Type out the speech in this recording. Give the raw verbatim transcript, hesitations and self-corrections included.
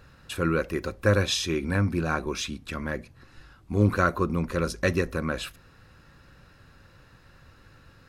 és felületét a teresség nem világosítja meg. Munkálkodnunk kell az egyetemes